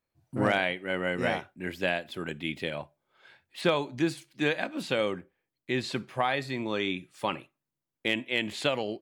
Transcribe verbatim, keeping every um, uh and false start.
Right, right, right, right. Yeah. There's that sort of detail. So this the episode is surprisingly funny and and subtle